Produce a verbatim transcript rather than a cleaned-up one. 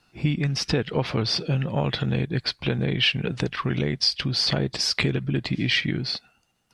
He instead offers an alternate explanation that relates to site scalability issues.